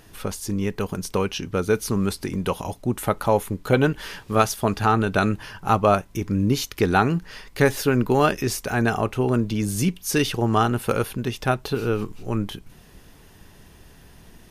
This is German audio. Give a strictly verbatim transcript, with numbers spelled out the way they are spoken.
fasziniert doch ins Deutsche übersetzen und müsste ihn doch auch gut verkaufen können, was Fontane dann aber eben nicht gelang. Catherine Gore ist eine Autorin, die siebzig Romane veröffentlicht hat äh, und